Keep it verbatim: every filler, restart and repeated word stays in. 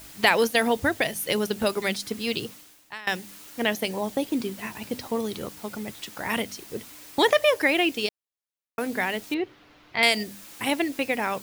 that was their whole purpose. It was a pilgrimage to beauty. Um, and I was saying, well, if they can do that, I could totally do a pilgrimage to gratitude. Wouldn't that be a great idea? In gratitude. And I haven't figured out